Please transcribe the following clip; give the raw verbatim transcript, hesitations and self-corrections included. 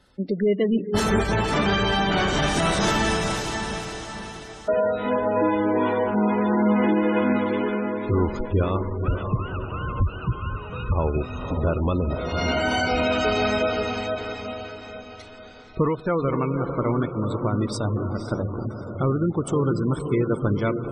Integrated. Ruhya او درملنه په روغتیا او درملنه خپرونه کې موضوع امیر صاحب حق کړی. اوریدونکو څو ورځې مخکې د پنجاب